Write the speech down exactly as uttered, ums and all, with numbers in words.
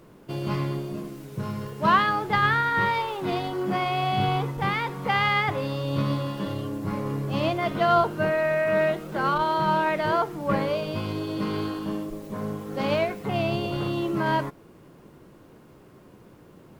While dining they sat chatting in a Dover sort of way. There came a